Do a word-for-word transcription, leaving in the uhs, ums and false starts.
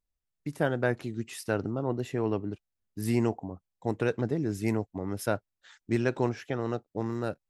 Bir tane belki güç isterdim ben. O da şey olabilir. Zihin okuma. Kontrol etme değil de zihin okuma. Mesela biriyle konuşurken ona onunla